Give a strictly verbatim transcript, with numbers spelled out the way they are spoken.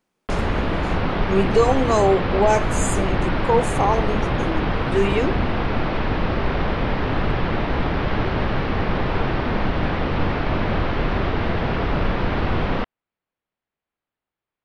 You don't know what's in the confounded thing, do you?